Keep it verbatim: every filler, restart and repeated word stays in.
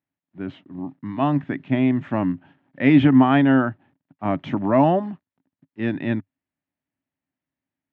this monk that came from Asia Minor uh, to Rome in in